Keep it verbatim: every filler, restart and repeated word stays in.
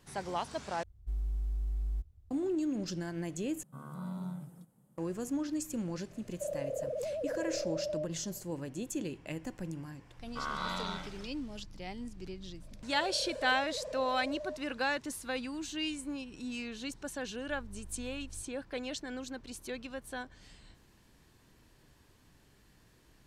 согласно правилам. Кому не нужно надеяться, второй возможности может не представиться. И хорошо, что большинство водителей это понимают. Конечно, пристегнутый ремень может реально сберечь жизнь. Я считаю, что они подвергают и свою жизнь, и жизнь пассажиров, детей, всех, конечно, нужно пристегиваться.